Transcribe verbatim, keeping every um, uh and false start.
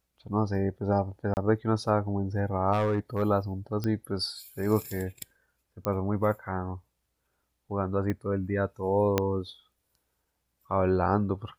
Yo no sé, pues a pesar de que uno estaba como encerrado y todo el asunto así, pues yo digo que se pasó muy bacano, jugando así todo el día todos, hablando, porque